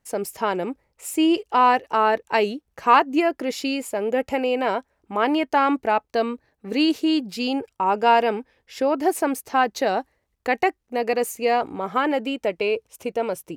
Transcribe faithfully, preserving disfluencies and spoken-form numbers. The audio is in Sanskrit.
संस्थानं सी.आर्.आर्.ऐ खाद्य कृषि संगठनेन मान्यतां प्राप्तं व्रीहि जीन् आगारं शोधसंस्था च कटक् नगरस्य महानदीतटे स्थितम् अस्ति।